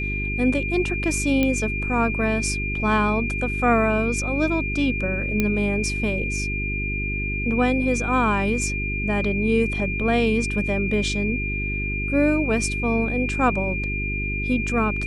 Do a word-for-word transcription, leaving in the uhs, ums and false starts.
and the intricacies of progress plowed the furrows a little deeper in the man's face. And when his eyes, that in youth had blazed with ambition, grew wistful and troubled, he dropped